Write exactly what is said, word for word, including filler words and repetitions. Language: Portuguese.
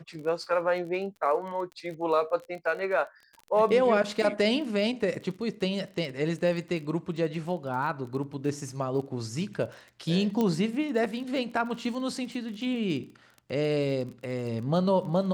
tiver, os caras vão inventar um motivo lá pra tentar negar. Óbvio eu acho que... que até inventa, tipo, tem, tem, eles devem ter grupo de advogado, grupo desses malucos zica, que é. inclusive deve inventar motivo no sentido de é, é, mano, mano,